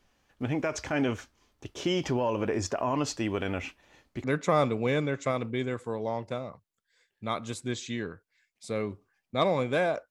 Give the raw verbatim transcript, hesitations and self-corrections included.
And I think that's kind of the key to all of it, is the honesty within it. Because they're trying to win. They're trying to be there for a long time, not just this year. So not only that,